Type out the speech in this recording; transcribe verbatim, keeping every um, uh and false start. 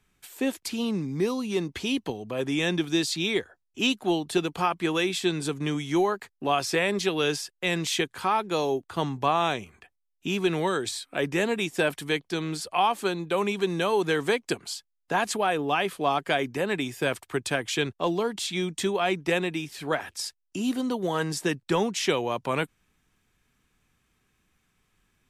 fifteen million people by the end of this year, equal to the populations of New York, Los Angeles, and Chicago combined. Even worse, identity theft victims often don't even know they're victims. That's why LifeLock Identity Theft Protection alerts you to identity threats, even the ones that don't show up on a